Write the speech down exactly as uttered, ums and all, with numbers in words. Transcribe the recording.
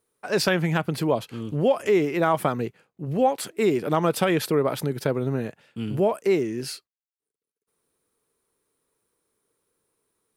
The same thing happened to us. Mm. What is, in our family, what is, and I'm going to tell you a story about a snooker table in a minute, mm. what is